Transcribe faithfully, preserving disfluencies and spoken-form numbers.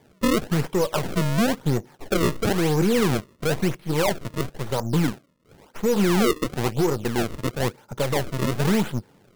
Песня, что о субботе с того самого времени российские власти просто забыли. Словно и нет этого города был, который оказался разрушен,